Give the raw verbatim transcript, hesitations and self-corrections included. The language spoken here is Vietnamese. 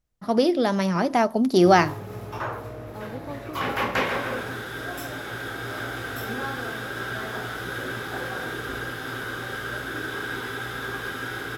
Không biết là mày hỏi tao cũng chịu à? Ờ thế thôi cứ hỏi đi.